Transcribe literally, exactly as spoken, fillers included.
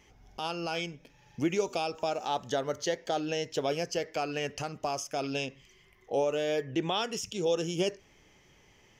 Online video call पर आप जानवर चेक कर लें, चवाइयाँ चेक कर लें, थन पास कर लें। और डिमांड इसकी हो रही है